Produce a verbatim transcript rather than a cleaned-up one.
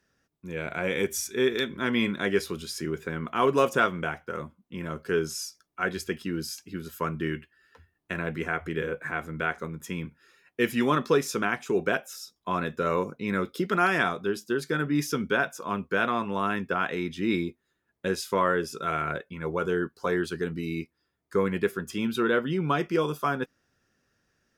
Yeah, I it's it, it, I mean, I guess we'll just see with him. I would love to have him back though, you know, because I just think he was he was a fun dude, and I'd be happy to have him back on the team. If you want to place some actual bets on it though, you know, keep an eye out. There's there's going to be some bets on bet online dot a g as far as uh, you know, whether players are going to be going to different teams or whatever. You might be able to find a